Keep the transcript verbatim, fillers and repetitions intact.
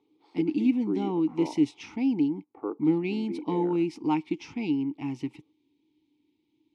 And even though this is training, Marines always like to train as if